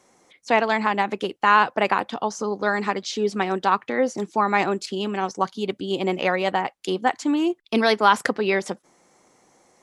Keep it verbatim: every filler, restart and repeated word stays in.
So I had to learn how to navigate that, but I got to also learn how to choose my own doctors and form my own team. And I was lucky to be in an area that gave that to me. And really the last couple of years have